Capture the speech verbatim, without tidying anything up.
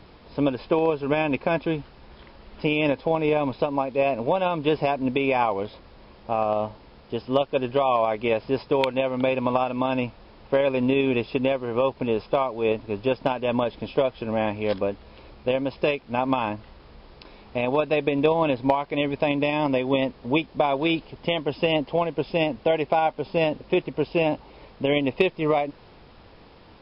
some of the stores around the country, ten or twenty of them or something like that, and one of them just happened to be ours. Uh, just luck of the draw, I guess. This store never made them a lot of money. Fairly new. They should never have opened it to start with, because just not that much construction around here, but their mistake, not mine. And what they've been doing is marking everything down. They went week by week, ten percent, twenty percent, thirty-five percent, fifty percent. They're in the fifty right now.